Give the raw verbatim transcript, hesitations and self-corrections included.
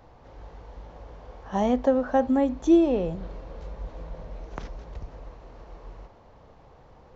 а это выходной день